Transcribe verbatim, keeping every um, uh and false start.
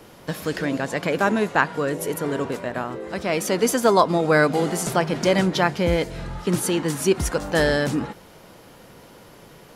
The flickering, guys. Okay, if I move backwards, it's a little bit better. Okay, so this is a lot more wearable. This is like a denim jacket. You can see the zip's got the